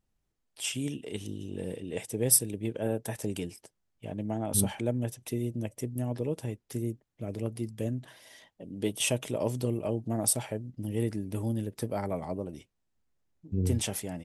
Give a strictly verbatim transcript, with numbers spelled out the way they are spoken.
تشيل ال... الاحتباس اللي بيبقى تحت الجلد. يعني بمعنى مم. أصح لما تبتدي إنك تبني عضلات، هيبتدي العضلات دي تبان بشكل أفضل، أو بمعنى أصح من غير الدهون اللي بتبقى على العضلة دي، مم. تنشف يعني.